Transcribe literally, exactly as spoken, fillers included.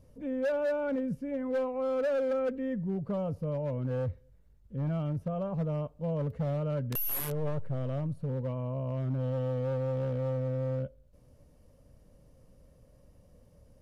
diyaalanisin wacala la dhigu ka socone inaan salaxda qool kala dhigo waa kalaam sugaane